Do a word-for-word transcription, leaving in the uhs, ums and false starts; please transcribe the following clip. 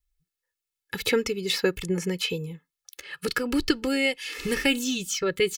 А в чем ты видишь свое предназначение? Вот как будто бы находить вот эти